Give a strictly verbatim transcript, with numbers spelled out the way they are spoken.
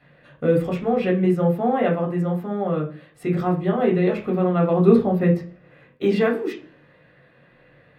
Heu, franchement, j'aime mes enfants et avoir des enfants, heu, c'est grave bien et d'ailleurs, je prévois d'en avoir d'autres, en fait et j'avoue, j